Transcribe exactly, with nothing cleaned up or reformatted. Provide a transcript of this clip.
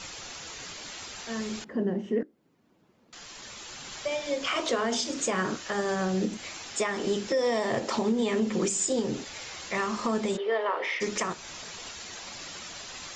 嗯，可能是。但是它主要是讲，嗯，讲一个童年不幸，然后的一个老师长。